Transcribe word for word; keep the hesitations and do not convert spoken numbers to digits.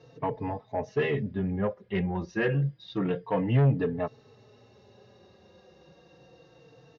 département français de Meurthe-et-Moselle sur la commune de Meurthe.